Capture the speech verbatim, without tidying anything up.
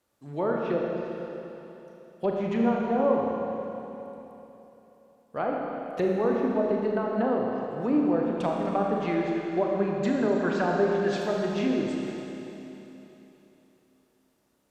worship what you do not know. Right? They worship what they did not know. We worship, talking about the Jews, what we do know for salvation is from the Jews.